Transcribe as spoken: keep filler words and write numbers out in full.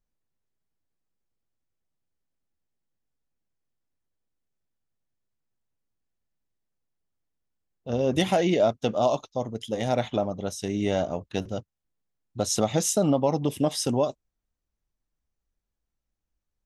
آه، دي حقيقة بتبقى أكتر، بتلاقيها رحلة مدرسية أو كده. بس بحس إن برضه في نفس الوقت